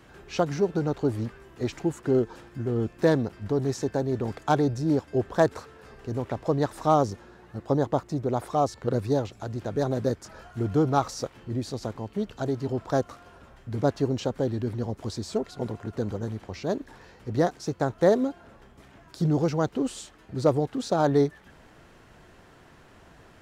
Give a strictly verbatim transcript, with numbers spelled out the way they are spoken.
chaque jour de notre vie. Et je trouve que le thème donné cette année, donc « Allez dire aux prêtres », qui est donc la première phrase, la première partie de la phrase que la Vierge a dite à Bernadette le deux mars mille huit cent cinquante-huit, « Allez dire aux prêtres de bâtir une chapelle et de venir en procession », qui sera donc le thème de l'année prochaine, eh bien c'est un thème qui nous rejoint tous, nous avons tous à aller